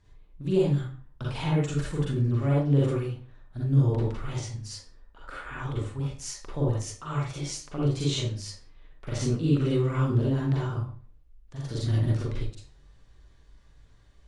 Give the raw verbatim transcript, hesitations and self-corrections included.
Vienna, a carriage with footmen in red livery, a noble presence, a crowd of wits, poets, artists, politicians, pressing eagerly round the landau. That was my mental picture.